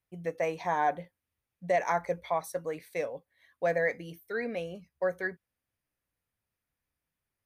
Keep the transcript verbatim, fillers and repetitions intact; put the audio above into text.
that they had that I could possibly fill, whether it be through me or through